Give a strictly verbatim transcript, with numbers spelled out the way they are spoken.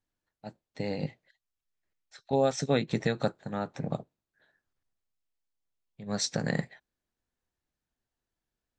あって、そこはすごい行けてよかったなってのがいましたね。